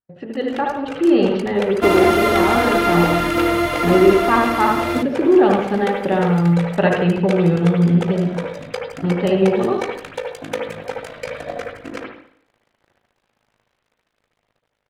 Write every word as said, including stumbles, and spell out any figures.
Fidelização de cliente, né, mas ele passa muita segurança, né, pra pra quem como eu não não tem não tem muita noção.